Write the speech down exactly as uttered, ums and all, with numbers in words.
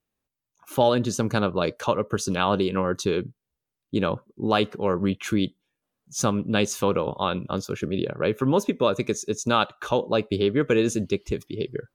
fall into some kind of like cult of personality in order to, you know, like or retweet some nice photo on, on social media, right? For most people, I think it's it's not cult-like behavior, but it is addictive behavior.